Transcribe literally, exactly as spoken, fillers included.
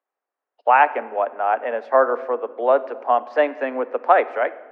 plaque and whatnot, and it's harder for the blood to pump. Same thing with the pipes, right?